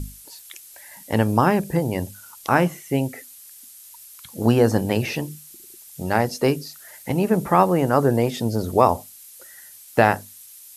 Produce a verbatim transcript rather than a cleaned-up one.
And in my opinion, I think we as a nation, United States, and even probably in other nations as well, that